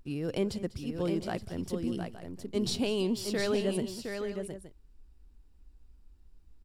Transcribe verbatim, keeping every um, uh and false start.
you into the people you'd like them to be. And change surely doesn't surely doesn't